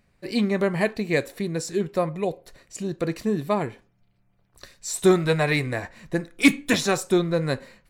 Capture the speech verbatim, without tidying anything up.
Ingen barmhärtighet finnes utan blott slipade knivar. Stunden är inne, den yttersta stunden